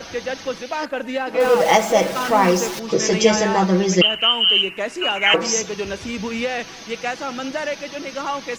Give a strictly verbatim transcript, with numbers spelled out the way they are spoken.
Lord S at Christ could suggest another reason. कहता हूं कि ये कैसी आजादी है कि जो नसीब हुई है, ये कैसा मंजर है कि जो निगाहों के